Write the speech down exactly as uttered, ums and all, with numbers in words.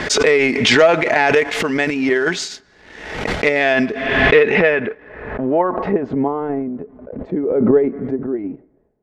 a drug addict for many years, and it had warped his mind to a great degree.